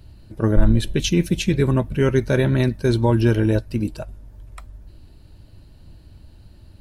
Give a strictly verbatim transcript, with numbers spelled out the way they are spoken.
I programmi specifici devono prioritariamente svolgere le attività.